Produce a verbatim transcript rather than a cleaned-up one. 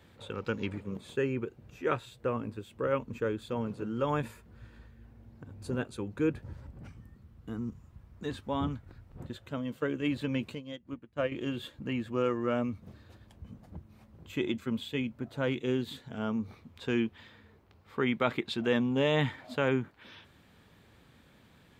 So I don't know if you can see, but just starting to sprout and show signs of life. So that's all good. And this one just coming through. These are my King Edward potatoes. These were um, chitted from seed potatoes. Um, two, three buckets of them there. So